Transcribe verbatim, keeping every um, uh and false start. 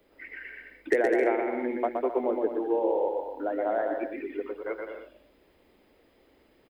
de la liga, un impacto como el que tuvo la llegada del Titi. Yo creo que